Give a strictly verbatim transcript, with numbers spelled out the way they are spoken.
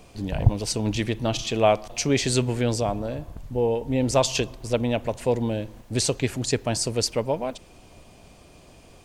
dnia. Ja mam za sobą dziewiętnaście lat. Czuję się zobowiązany, bo miałem zaszczyt z ramienia Platformy wysokie funkcje państwowe sprawować.